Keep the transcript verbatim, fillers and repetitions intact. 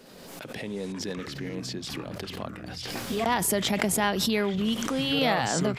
opinions and experiences throughout this podcast. Yeah, so check us out here weekly. Uh, the